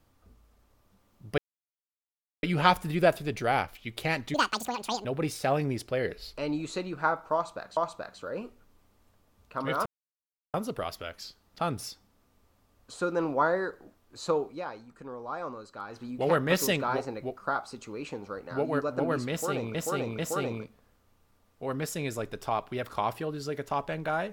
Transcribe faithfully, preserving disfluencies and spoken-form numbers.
But you have to do that through the draft. You can't do that by just going out and trading. Nobody's selling these players. And you said you have prospects. Prospects, right? Coming up? Tons of prospects. Tons. So then why are... So, yeah, you can rely on those guys, but you what can't we're put missing, those guys what, into what, crap situations right now. What we're, what we're missing, missing, missing, what we're missing is, like, the top... We have Caulfield, who's, like, a top-end guy.